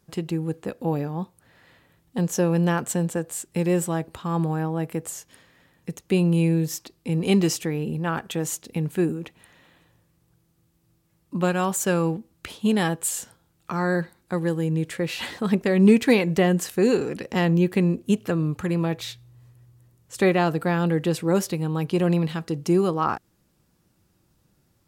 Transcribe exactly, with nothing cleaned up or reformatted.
to do with the oil. And so in that sense, it's, it is like palm oil, like it's, it's being used in industry, not just in food. But also peanuts are a really nutrition, like they're a nutrient dense food, and you can eat them pretty much straight out of the ground or just roasting them. Like you don't even have to do a lot.